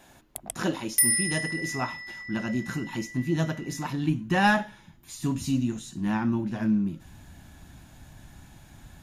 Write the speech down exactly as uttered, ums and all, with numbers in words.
دخل حيز تنفيذ هذاك الاصلاح، ولا غادي يدخل حيز تنفيذ هذاك الاصلاح اللي دار في السوبسيديوس. نعم ولد عمي.